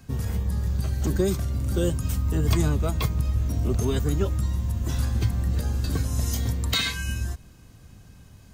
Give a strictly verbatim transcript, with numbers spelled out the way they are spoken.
Ok, ustedes se fijan acá lo que voy a hacer yo.